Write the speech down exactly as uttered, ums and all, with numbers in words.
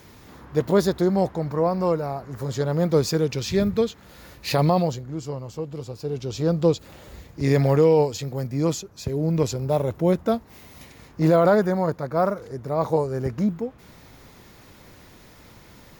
Después estuvimos comprobando la, el funcionamiento del cero ochocientos, llamamos incluso nosotros al cero ochocientos y demoró cincuenta y dos segundos en dar respuesta. Y la verdad que tenemos que destacar el trabajo del equipo.